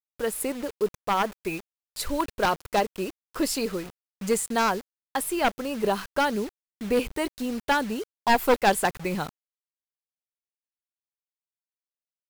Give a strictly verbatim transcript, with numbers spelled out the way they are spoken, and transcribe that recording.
ਪ੍ਰਸਿੱਧ ਉਤਪਾਦ 'ਤੇ ਛੋਟ ਪ੍ਰਾਪਤ ਕਰਕੇ ਖੁਸ਼ੀ ਹੋਈ, ਜਿਸ ਨਾਲ ਅਸੀਂ ਆਪਣੇ ਗ੍ਰਾਹਕਾਂ ਨੂੰ ਬਿਹਤਰ ਕੀਮਤਾਂ ਦੀ ਔਫ਼ਰ ਕਰ ਸਕਦੇ ਹਾਂ।